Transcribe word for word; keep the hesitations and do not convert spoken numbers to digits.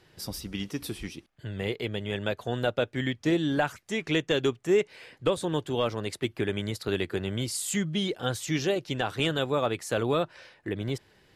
sensibilité de ce sujet. Mais Emmanuel Macron n'a pas pu lutter. L'article est adopté. Dans son entourage, on explique que le ministre de l'économie subit un sujet qui n'a rien à voir avec sa loi. Le ministre